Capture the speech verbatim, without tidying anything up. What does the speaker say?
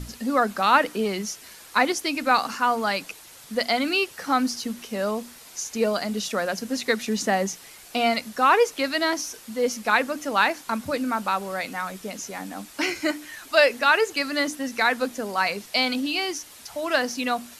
who our God is, I just think about how, like, the enemy comes to kill, steal, and destroy. That's what the scripture says. And God has given us this guidebook to life. I'm pointing to my Bible right now. You can't see, I know. But God has given us this guidebook to life. And he has told us, you know,